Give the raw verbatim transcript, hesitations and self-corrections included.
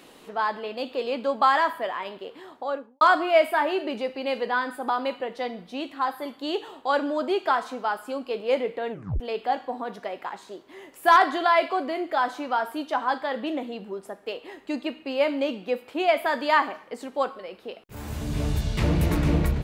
आशीर्वाद लेने के लिए दोबारा फिर आएंगे। और हुआ भी ऐसा ही। बीजेपी ने विधानसभा में प्रचंड जीत हासिल की और मोदी काशीवासियों के लिए रिटर्न लेकर पहुंच गए काशी। सात जुलाई को दिन काशीवासी चाहकर भी नहीं भूल सकते, क्योंकि पीएम ने गिफ्ट ही ऐसा दिया है। इस रिपोर्ट में देखिए।